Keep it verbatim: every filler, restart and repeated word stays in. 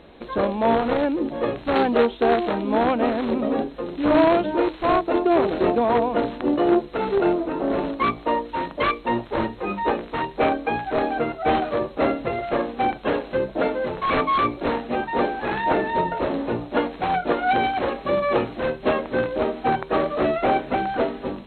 Some morning, find yourself in mourning. Your sweet papa's gonna be gone.